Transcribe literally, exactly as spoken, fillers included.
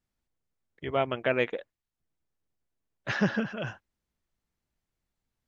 พี่ว่ามันก็เลยเกิด